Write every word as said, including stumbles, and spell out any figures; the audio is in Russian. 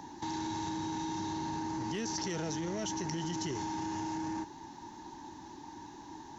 детские развивашки для детей.